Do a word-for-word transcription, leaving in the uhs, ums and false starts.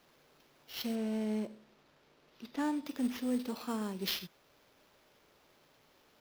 שאיתן תיכנסו אל תוך הישיבה.